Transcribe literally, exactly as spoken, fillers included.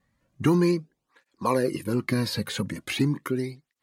Domy, malé i velké, se k sobě přimkly